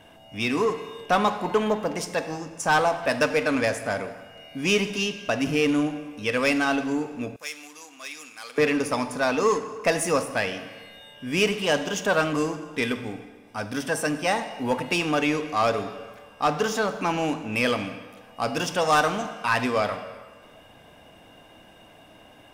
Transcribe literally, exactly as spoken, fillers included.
వీరు తమ కుటుంబ ప్రతిష్టకు చాలా పెద్దపీటను వేస్తారు. వీరికి పదిహేను, ఇరవై నాలుగు, ముప్పై మూడు మరియు నలభై రెండు సంవత్సరాలు కలిసి వస్తాయి. వీరికి అదృష్ట రంగు తెలుపు, అదృష్ట సంఖ్య ఒకటి మరియు ఆరు, అదృష్ట రత్నము నీలం, అదృష్ట వారము ఆదివారం.